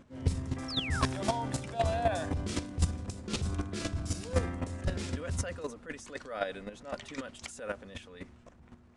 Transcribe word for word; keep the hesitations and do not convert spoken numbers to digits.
Duet cycle is a pretty slick ride, and there's not too much to set up initially.